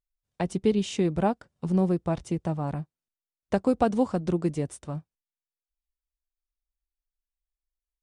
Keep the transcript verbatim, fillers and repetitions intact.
А теперь еще и брак в новой партии товара. Такой подвох от друга детства.